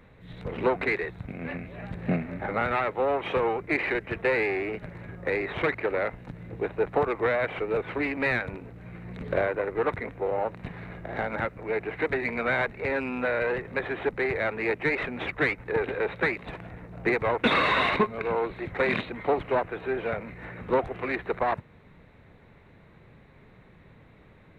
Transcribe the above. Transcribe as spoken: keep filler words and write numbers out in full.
located. Mm-hmm. And then I've also issued today a circular with the photographs of the three men uh, that we're looking for, and have, we're distributing that in uh, Mississippi and the adjacent state, uh, states. Be about of those be placed in post offices and local police departments.